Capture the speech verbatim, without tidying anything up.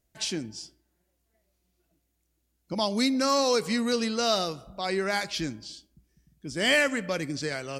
Actions. Come on, we know if you really love by your actions. Because everybody can say, I love